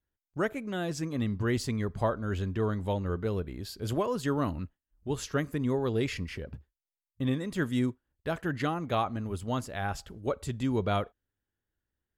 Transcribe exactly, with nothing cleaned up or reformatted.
Recognizing and embracing your partner's enduring vulnerabilities, as well as your own, will strengthen your relationship. In an interview, Doctor John Gottman was once asked what to do about